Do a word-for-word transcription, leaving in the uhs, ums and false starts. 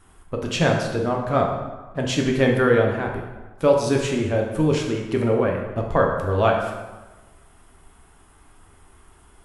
But the chance did not come, and she became very unhappy, felt as if she had foolishly given away a part of her life.